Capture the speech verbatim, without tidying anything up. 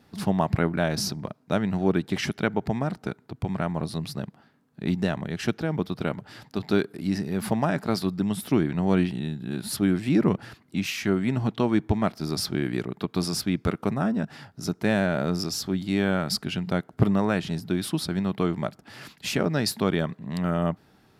Фома проявляє себе. Він говорить, якщо треба померти, то помремо разом з ним. Йдемо. Якщо треба, то треба. Тобто Фома якраз демонструє, він говорить свою віру, і що він готовий померти за свою віру. Тобто за свої переконання, за те, за своє, скажімо так, приналежність до Ісуса, він готовий вмерти. Ще одна історія.